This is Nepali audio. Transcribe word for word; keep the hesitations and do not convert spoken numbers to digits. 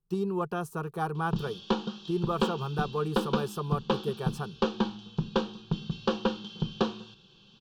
तीनवटा सरकार मात्रै तीन वर्षभन्दा बढी समयसम्म टिकेका छन्।